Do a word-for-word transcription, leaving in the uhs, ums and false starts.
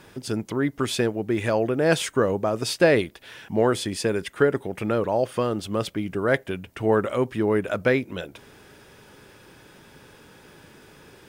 and three percent will be held in escrow by the state. Morrissey said it's critical to note all funds must be directed toward opioid abatement.